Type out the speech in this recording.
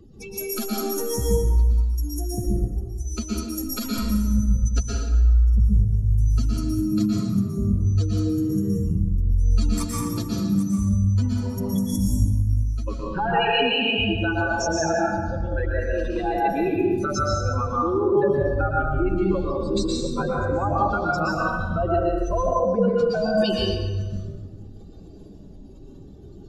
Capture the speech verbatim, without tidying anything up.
Hari ini kita akan selesai memberikan ujian ini sesuai waktu dan kita bikin video khusus untuk kalian semua tentang masalah belajar mobil